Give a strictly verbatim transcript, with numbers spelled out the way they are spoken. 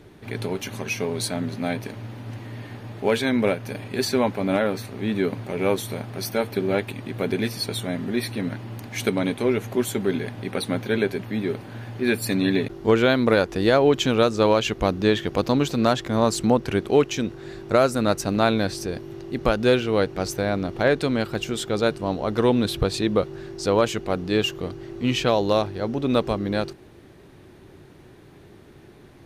Это очень хорошо, вы сами знаете. Уважаемые братья, если вам понравилось видео, пожалуйста, поставьте лайки и поделитесь со своими близкими, чтобы они тоже в курсе были и посмотрели это видео и заценили. Уважаемые братья, я очень рад за вашу поддержку, потому что наш канал смотрит очень разные национальности и поддерживает постоянно. Поэтому я хочу сказать вам огромное спасибо за вашу поддержку. Иншаллах, я буду напоминать.